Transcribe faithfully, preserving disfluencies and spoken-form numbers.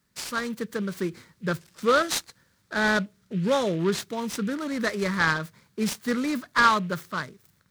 saying to Timothy, the first uh, role, responsibility that you have is to live out the faith.